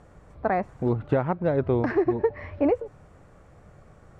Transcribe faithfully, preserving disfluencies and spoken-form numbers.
stres. Wah, jahat nggak itu? Ini